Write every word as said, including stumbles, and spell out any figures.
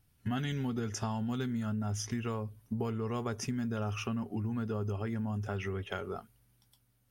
من این مدل تعامل میان نسلی را با لورا و تیم درخشان علوم داده‌هایمان تجربه کردم.